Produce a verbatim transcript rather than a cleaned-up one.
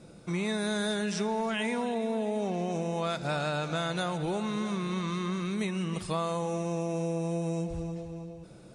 من جوع وآمنهم من خوف